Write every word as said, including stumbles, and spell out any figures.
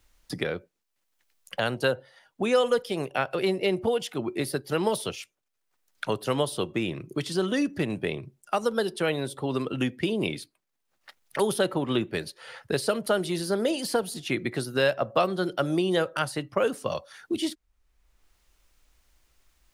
ago. And uh, we are looking at, in, in Portugal, it's a tremoços, or tremoço bean, which is a lupin bean. Other Mediterraneans call them lupinis, also called lupins. They're sometimes used as a meat substitute because of their abundant amino acid profile, which is